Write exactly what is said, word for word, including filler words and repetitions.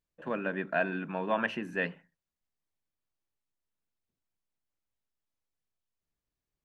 ولا بيبقى الموضوع ماشي ازاي؟